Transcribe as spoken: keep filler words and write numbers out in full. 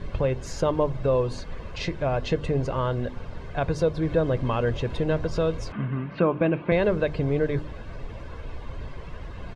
played some of those ch uh, chiptunes on episodes we've done, like modern chiptune episodes. Mm-hmm. So I've been a fan of that community